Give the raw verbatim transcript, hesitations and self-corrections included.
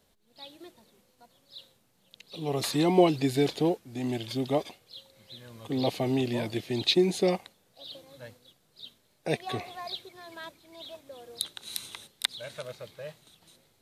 Allora siamo al deserto di Merzouga con la famiglia di Vincenza. Ecco. Berta verso te.